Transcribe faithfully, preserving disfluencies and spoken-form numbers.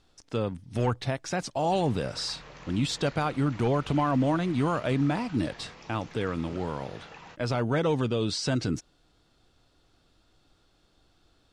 the vortex. That's all of this. When you step out your door tomorrow morning, you're a magnet out there in the world. As I read over those sentences,